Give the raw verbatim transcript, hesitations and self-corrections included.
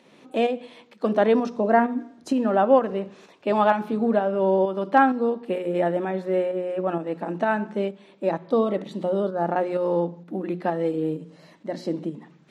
e que contaremos co gran Chino Laborde, que é unha gran figura do, do tango, que ademais de, bueno, de cantante, é actor e presentador da radio pública de, de Argentina.